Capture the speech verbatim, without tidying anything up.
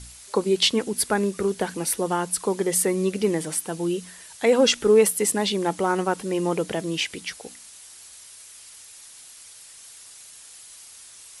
Jako věčně ucpaný průtah na Slovácko, kde se nikdy nezastavují a jehož průjezd si snažím naplánovat mimo dopravní špičku.